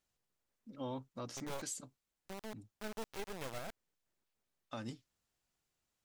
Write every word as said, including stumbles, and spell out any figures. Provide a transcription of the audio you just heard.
어, 나도 이거 생각했어. 음. 일본 영화야? 아니?